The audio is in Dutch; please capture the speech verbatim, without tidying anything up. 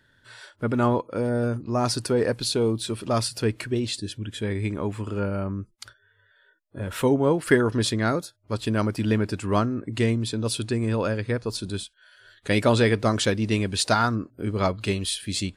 We hebben nou uh, de laatste twee episodes, of de laatste twee kwestes moet ik zeggen, ging over um, uh, FOMO, Fear of Missing Out. Wat je nou met die limited run games en dat soort dingen heel erg hebt. Dat ze dus, kan, je kan zeggen, dankzij die dingen bestaan überhaupt games fysiek